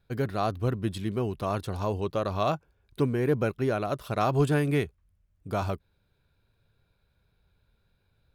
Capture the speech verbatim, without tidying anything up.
اگر رات بھر بجلی میں اتار چڑھاؤ ہوتا رہا تو میرے برقی آلات خراب ہو جائیں گے۔ (گاہک)